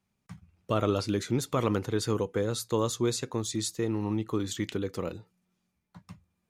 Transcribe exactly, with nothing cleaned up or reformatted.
Para las elecciones parlamentarias europeas toda Suecia consiste en un único distrito electoral.